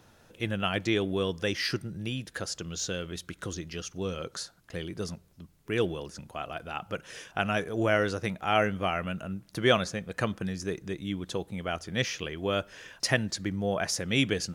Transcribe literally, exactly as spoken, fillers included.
In an ideal world, they shouldn't need customer service because it just works. Clearly, it doesn't. The real world isn't quite like that. But and I, whereas I think our environment, and to be honest, I think the companies that, that you were talking about initially were tend to be more S M E business.